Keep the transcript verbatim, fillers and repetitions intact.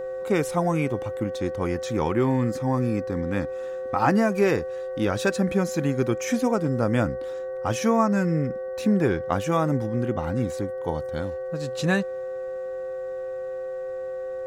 어떻게 상황이 더 바뀔지 더 예측이 어려운 상황이기 때문에 만약에 이 아시아 챔피언스 리그도 취소가 된다면 아쉬워하는 팀들, 아쉬워하는 부분들이 많이 있을 것 같아요. 사실 지난